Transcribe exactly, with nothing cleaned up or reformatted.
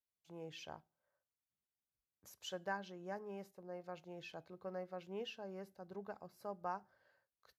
najważniejsza. W sprzedaży ja nie jestem najważniejsza, tylko najważniejsza jest ta druga osoba,